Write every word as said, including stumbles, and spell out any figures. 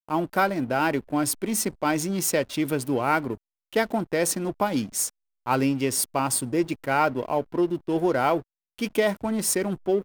a um calendário com as principais iniciativas do agro que acontecem no país, além de espaço dedicado ao produtor rural que quer conhecer um pouco